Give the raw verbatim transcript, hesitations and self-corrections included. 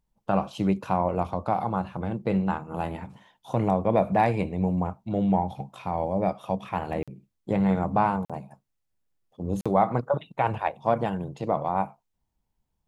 ตลอดชีวิตเขาแล้วเขาก็เอามาทำให้มันเป็นหนังอะไรเงี้ยครับคนเราก็แบบได้เห็นในมุมมองมุมมองของเขาว่าแบบเขาผ่านอะไรยังไงมาบ้างอะไรครับผมรู้สึกว่ามันก็เป็นการถ่ายทอดอย่างหนึ่งที่แบบว่า